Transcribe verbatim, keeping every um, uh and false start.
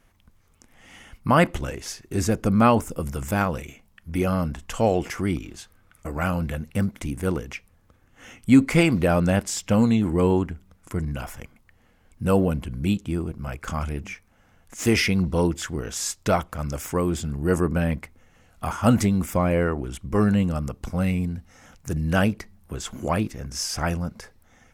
My place is at the mouth of the valley, beyond tall trees, around an empty village. You came down that stony road for nothing. No one to meet you at my cottage. Fishing boats were stuck on the frozen riverbank. A hunting fire was burning on the plain. The night was white and silent.